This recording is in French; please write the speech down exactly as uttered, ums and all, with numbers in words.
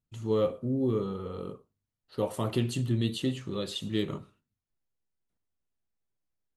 te vois où, euh, genre, enfin, quel type de métier tu voudrais cibler là?